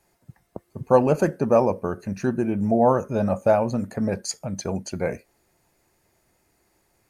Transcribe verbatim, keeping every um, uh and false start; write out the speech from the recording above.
The prolific developer contributed more than a thousand commits until today.